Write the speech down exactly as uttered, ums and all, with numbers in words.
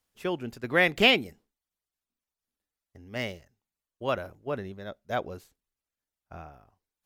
children to the Grand Canyon. And man, what a what an event that was. Uh,